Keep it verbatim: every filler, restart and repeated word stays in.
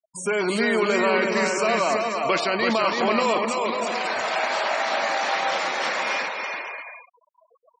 חסר לי ולרעייתי שרה בשנים האחרונות